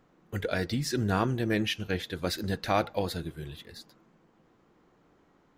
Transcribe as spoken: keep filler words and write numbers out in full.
Und all dies im Namen der Menschenrechte, was in der Tat außergewöhnlich ist.